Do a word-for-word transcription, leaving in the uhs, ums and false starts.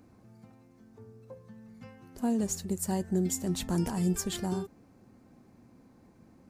Toll, dass du dir Zeit nimmst, entspannt einzuschlafen.